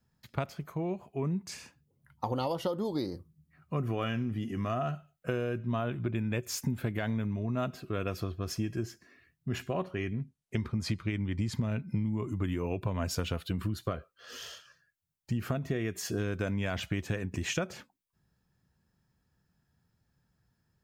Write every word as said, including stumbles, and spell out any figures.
Patrick Hoch und Arunava Chaudhuri. Und wollen wie immer äh, mal über den letzten vergangenen Monat oder das, was passiert ist, im Sport reden. Im Prinzip reden wir diesmal nur über die Europameisterschaft im Fußball. Die fand ja jetzt äh, dann ein Jahr später endlich statt.